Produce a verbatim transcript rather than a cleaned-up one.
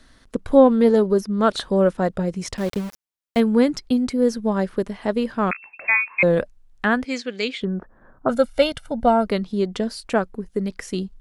The poor miller was much horrified by these tidings, and went in to his wife with a heavy heart, her and his relations, of the fateful bargain he had just struck with the nixie.